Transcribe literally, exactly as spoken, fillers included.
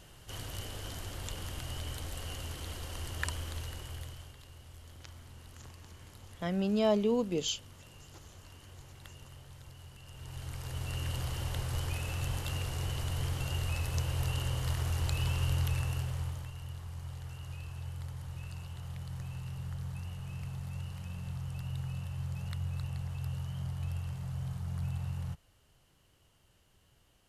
А меня любишь?